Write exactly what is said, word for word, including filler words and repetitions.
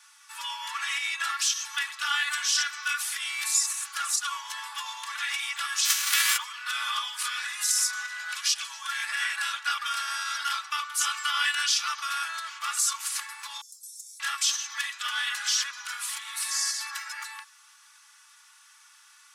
Schmeckt eine Schippe fies, dass du ohne Idamsch den Hundeaufe ist. Du stuhe in der Dabbe, da bappt's an deine Schlappe. Was auf Idamsch schmeckt eine Schippe fies.